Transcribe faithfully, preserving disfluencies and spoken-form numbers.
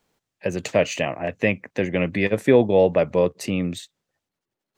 as a touchdown. I think there's going to be a field goal by both teams.